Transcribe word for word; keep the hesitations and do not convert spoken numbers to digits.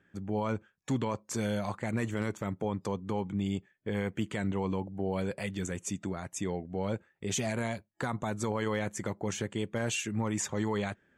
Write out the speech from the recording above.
tudott akár negyven-ötven pontot dobni pick and roll-okból, egy az egy szituációkból, és erre Campazzo, ha jól játszik, akkor se képes, Morris, ha jól játszik,